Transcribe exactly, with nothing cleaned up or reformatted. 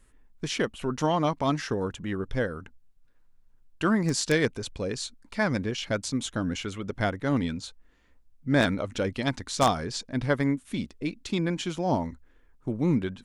The ships were drawn up on shore to be repaired. During his stay at this place, Cavendish had some skirmishes with the Patagonians, men of gigantic size and having feet eighteen inches long, who wounded